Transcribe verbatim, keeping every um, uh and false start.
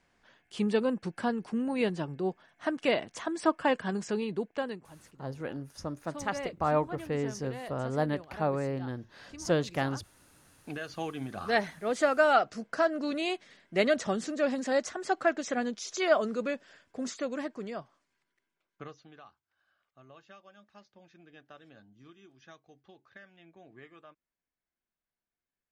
김정은 북한 국무위원장도 함께 참석할 가능성이 높다는 관측입니다. I've written some fantastic biographies of uh, Leonard Cohen and Serge Gainsbourg. 네, 서울입니다. 네, 러시아가 북한군이 내년 전승절 행사에 참석할 것이라는 취지의 언급을 공식적으로 했군요. 그렇습니다. 러시아 관영 타스 통신 등에 따르면 유리 우샤코프 크렘린궁 외교담